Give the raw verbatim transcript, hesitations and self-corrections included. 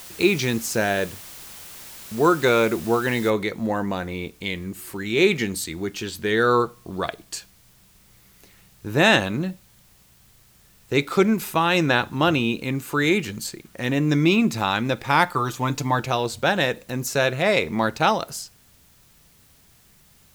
agent said, we're good, we're going to go get more money in free agency, which is their right. Then they couldn't find that money in free agency. And in the meantime, the Packers went to Martellus Bennett and said, hey, Martellus,